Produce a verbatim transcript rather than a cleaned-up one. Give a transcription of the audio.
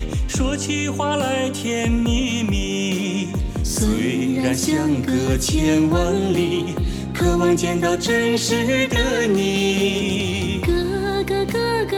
说起话来甜蜜蜜，虽然相隔千万里，渴望见到真实的你。哥哥哥哥